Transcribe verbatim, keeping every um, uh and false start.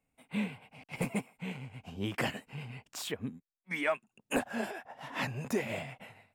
이건 좀 위험... 안 돼.